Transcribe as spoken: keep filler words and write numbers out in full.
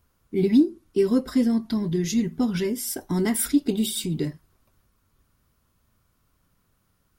Lui est représentant de Jules Porges en Afrique du Sud.